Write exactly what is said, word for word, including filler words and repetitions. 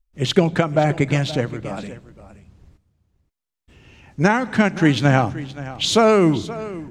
It's going to come back against everybody. And our country's now so